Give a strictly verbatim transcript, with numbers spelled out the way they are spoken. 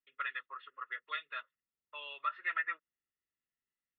emprender por su propia cuenta o básicamente